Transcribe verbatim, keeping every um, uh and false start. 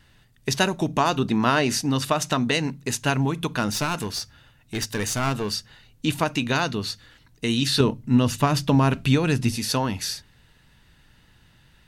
Estar ocupado demais nos faz também estar muito cansados, estressados e fatigados, e isso nos faz tomar piores decisões.